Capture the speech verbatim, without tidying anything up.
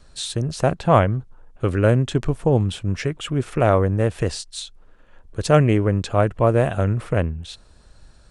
since that time, have learned to perform some tricks with flour in their fists, but only when tied by their own friends.